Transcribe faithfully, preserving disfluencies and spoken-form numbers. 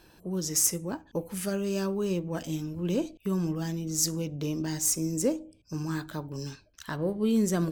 okuwozesebwa okuva lwe yaweebwa engule y'omulwanirizi w'eddembe asinze mu mwaka guno. Ab'obuyinza mu